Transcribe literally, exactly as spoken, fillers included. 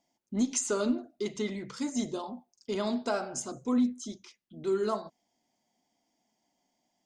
Nixon est élu président et entame sa politique de l'an.